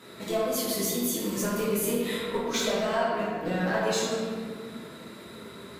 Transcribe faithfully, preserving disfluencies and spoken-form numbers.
Regardez sur ce site si vous vous intéressez aux couches tabac, euh, à des choses